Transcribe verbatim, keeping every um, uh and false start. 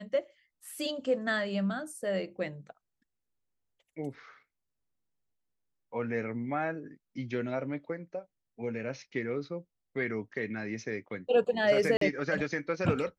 sin que nadie más se dé cuenta. Uf, oler mal y yo no darme cuenta, oler asqueroso, pero que nadie se dé cuenta. Pero que O sea, nadie se dé sentir, o sea, yo cuenta. siento ese olor,